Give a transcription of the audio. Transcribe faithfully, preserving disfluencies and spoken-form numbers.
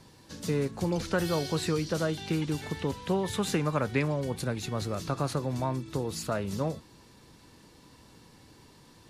えー、このふたりがお越しをいただいていることと、そして今から電話をおつなぎしますが、高砂万灯祭の